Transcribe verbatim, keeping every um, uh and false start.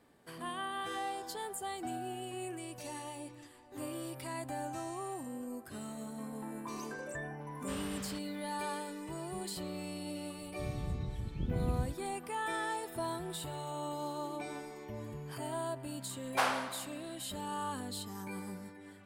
还站在你离开离开的路口，你既然无心，我也该放手，何必痴痴傻傻